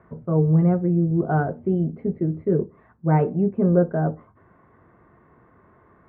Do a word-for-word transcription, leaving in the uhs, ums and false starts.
So whenever you uh, see two two two, right, you can look up